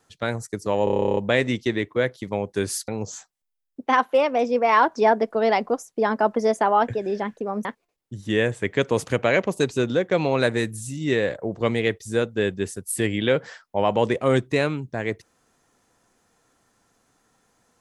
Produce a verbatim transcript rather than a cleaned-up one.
Je pense que tu vas avoir bien des Québécois qui vont te suivre. Parfait, ben j'ai bien hâte. J'ai hâte de courir la course puis encore plus de savoir qu'il y a des gens qui vont me suivre. Yes, écoute, on se préparait pour cet épisode-là. Comme on l'avait dit euh, au premier épisode de, de cette série-là, on va aborder un thème par épisode.